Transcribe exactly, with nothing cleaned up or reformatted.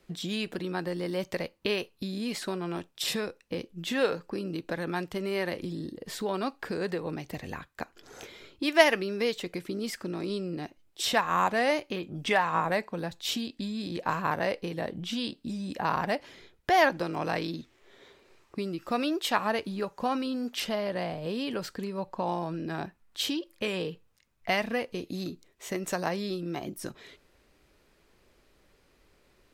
G prima delle lettere E, I suonano C e G, quindi per mantenere il suono C devo mettere l'H. I verbi invece che finiscono in ciare e giare, con la C I are e la G I are, perdono la I. Quindi cominciare, io comincerei, lo scrivo con C E R e I, senza la I in mezzo.